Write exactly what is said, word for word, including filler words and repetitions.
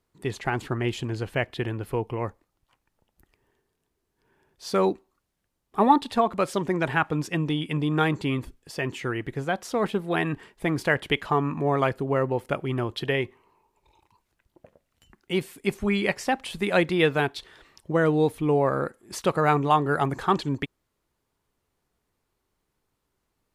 this transformation is effected in the folklore. So I want to talk about something that happens in the in the nineteenth century, because that's sort of when things start to become more like the werewolf that we know today. If if we accept the idea that werewolf lore stuck around longer on the continent